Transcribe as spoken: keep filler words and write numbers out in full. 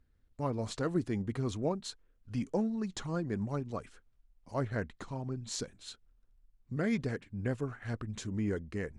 I lost everything because once, the only time in my life, I had common sense. May that never happen to me again.